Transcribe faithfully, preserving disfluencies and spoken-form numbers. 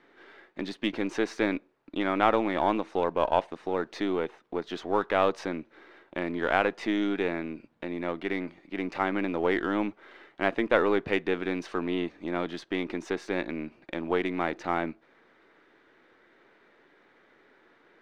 and just be consistent, you know, not only on the floor, but off the floor too, with, with just workouts and, and your attitude and, and, you know, getting, getting time in in the weight room. And I think that really paid dividends for me, you know, just being consistent and, and waiting my time.